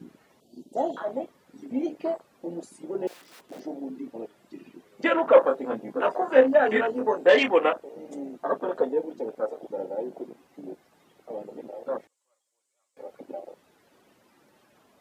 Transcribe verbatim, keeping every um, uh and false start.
Zahane ibike umusibone ejo mundi kwa televiziyo je nukafata nka ngibo nakuvenya ndayibona ndayibona ariko rekagiye gutya bataza kugaragara yuko abantu b'intanga